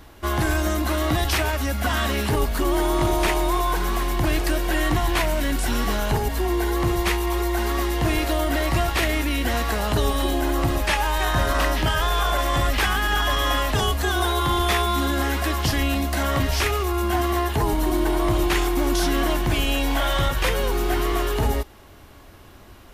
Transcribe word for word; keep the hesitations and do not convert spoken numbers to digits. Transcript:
Girl, I'm gonna drive your body cuckoo. Wake up in the morning to the we gon' make a baby that go like a dream come true. Want you to be my boo.